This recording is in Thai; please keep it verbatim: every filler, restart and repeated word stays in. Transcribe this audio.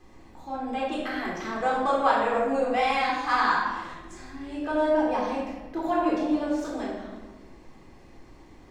คนได้กินอาหารเช้าเริ่มต้นวันด้วยรสมือแม่ค่ะใช่ก็เลยแบบอยากให้ทุกคนอยู่ที่นี่แล้วรู้สึกเหมือน